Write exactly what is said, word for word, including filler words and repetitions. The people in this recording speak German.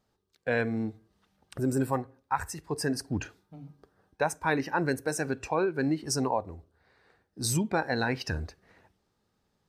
Ähm, also im Sinne von achtzig Prozent ist gut. Mhm. Das peile ich an. Wenn es besser wird, toll. Wenn nicht, ist in Ordnung. Super erleichternd.